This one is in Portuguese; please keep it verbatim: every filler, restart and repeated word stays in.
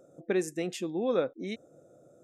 o presidente Lula e